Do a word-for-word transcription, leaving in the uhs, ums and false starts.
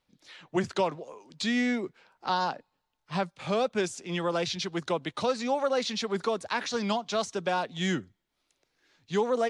with God? Do you uh, have purpose in your relationship with God? Because your relationship with God's actually not just about you. Your relationship